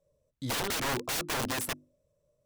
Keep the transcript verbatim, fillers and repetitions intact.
ಎಲ್ಲರೂ ಆಲ್ಬಂಗೆ